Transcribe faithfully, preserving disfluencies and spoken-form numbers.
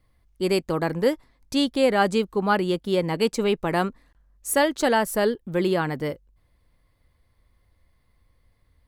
இதைத் தொடர்ந்து D. K. Rajiv Kumar இயக்கிய நகைச்சுவைப் படம் சல் சலா சல் வெளியானது.